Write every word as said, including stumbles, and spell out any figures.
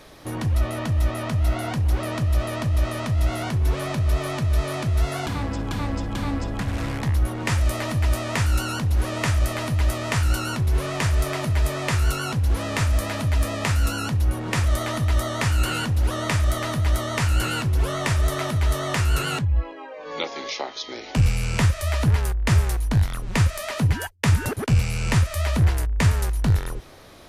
Nothing shocks me.